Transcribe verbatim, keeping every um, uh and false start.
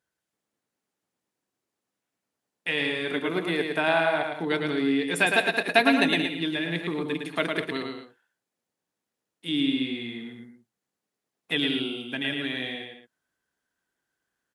Eh, recuerdo que está jugando y... O sea, está, está, está con Daniel y el Daniel es como tenés que jugar este juego. Y... El Daniel me...